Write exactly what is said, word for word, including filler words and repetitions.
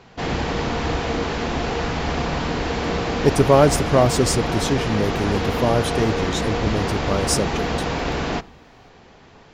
It divides the process of decision-making into five stages implemented by a subject.